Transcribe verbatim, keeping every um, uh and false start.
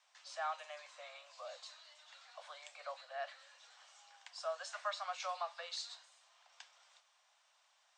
sound and everything, but hopefully you get over that. So this is the first time I show my face.